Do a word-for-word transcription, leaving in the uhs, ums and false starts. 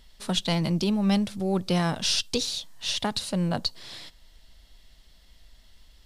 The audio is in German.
vorstellen, in dem Moment, wo der Stich stattfindet,